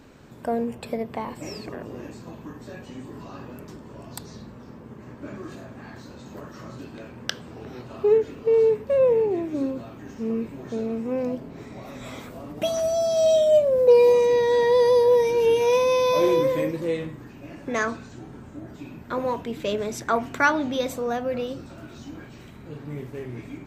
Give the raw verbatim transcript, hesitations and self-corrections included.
Going to the bathroom. Are you famous, Hayden? No. I won't be famous. I'll probably be a celebrity.